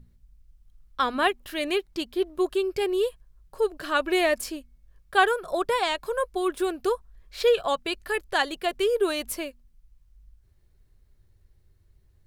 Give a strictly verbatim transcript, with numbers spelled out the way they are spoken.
আমার ট্রেনের টিকিট বুকিংটা নিয়ে খুব ঘাবড়ে আছি কারণ ওটা এখনও পর্যন্ত সেই অপেক্ষার তালিকাতেই রয়েছে।